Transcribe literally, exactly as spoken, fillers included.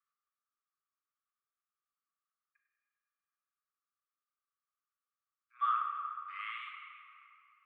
Mano, bem...